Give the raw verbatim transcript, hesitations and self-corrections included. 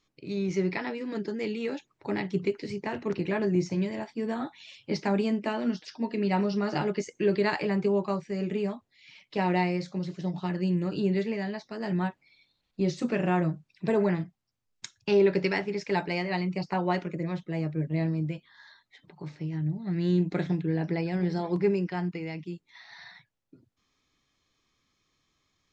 Y se ve que han habido un montón de líos con arquitectos y tal, porque claro, el diseño de la ciudad está orientado, nosotros como que miramos más a lo que, es- lo que era el antiguo cauce del río, que ahora es como si fuese un jardín, ¿no? Y entonces le dan la espalda al mar. Y es súper raro. Pero bueno, eh, lo que te iba a decir es que la playa de Valencia está guay porque tenemos playa, pero realmente es un poco fea, ¿no? A mí, por ejemplo, la playa no es algo que me encante de aquí.